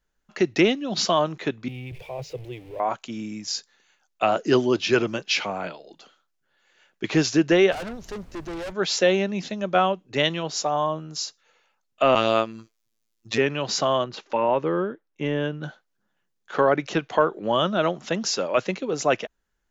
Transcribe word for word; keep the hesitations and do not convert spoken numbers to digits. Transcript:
Could Daniel-san could be possibly Rocky's uh, illegitimate child? Because did they, I don't think, did they ever say anything about Daniel-san's, um, Daniel-san's father in Karate Kid Part one? I don't think so. I think it was like